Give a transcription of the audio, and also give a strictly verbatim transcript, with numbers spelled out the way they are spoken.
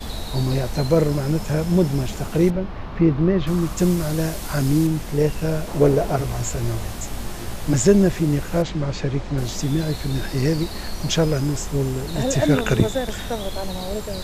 هم يعتبر معناتها مدمج تقريبا، في إدماجهم يتم على عامين ثلاثة ولا أربع سنوات. ما زلنا في نقاش مع شريكنا الاجتماعي في الناحية هذه، وإن شاء الله نوصلوا لاتفاق قريب.